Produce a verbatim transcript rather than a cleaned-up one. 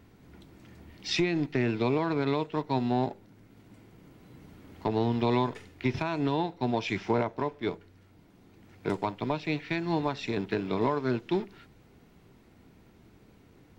Siente el dolor del otro como, como un dolor, quizá no como si fuera propio, pero cuanto más ingenuo, más siente el dolor del tú